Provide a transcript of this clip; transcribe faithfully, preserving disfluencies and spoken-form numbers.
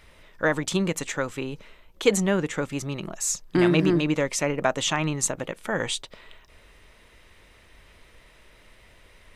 or every team gets a trophy, kids know the trophy is meaningless. You know, mm-hmm. maybe maybe they're excited about the shininess of it at first.